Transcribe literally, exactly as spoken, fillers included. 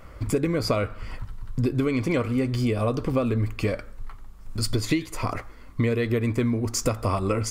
Det är mer så här, det, det var ingenting jag reagerade på väldigt mycket specifikt här. Men jag reagerade inte emot detta heller.